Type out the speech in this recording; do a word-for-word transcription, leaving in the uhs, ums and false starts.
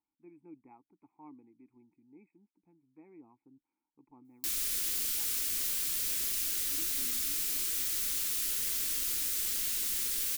There is no doubt that the harmony between two nations depends very often upon their